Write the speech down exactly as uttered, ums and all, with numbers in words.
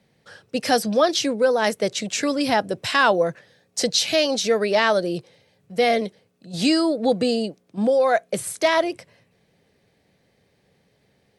Because once you realize that you truly have the power to change your reality, then you will be more ecstatic